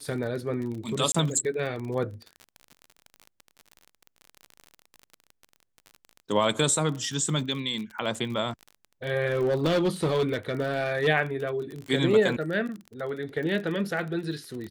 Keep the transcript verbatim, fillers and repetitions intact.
سنة لازم وانت طول اصلا السنة بت... كده مواد. طب على كده صاحبي بتشيل السمك ده منين؟ حلقة فين بقى؟ أه والله بص هقول لك انا يعني لو فين الإمكانية المكان؟ تمام، لو الإمكانية تمام ساعات بنزل السويس.